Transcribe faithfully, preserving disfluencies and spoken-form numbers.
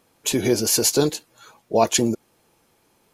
to his assistant, watching